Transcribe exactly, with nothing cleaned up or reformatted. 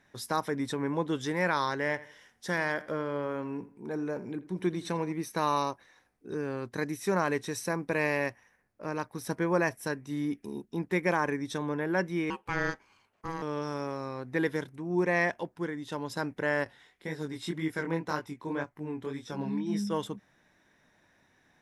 staff, diciamo, in modo generale, cioè, ehm, nel, nel punto, diciamo, di vista, eh, tradizionale c'è sempre, eh, la consapevolezza di i- integrare, diciamo, nella dieta, eh, delle verdure, oppure, diciamo, sempre, che ne so, di cibi fermentati come appunto, diciamo, miso,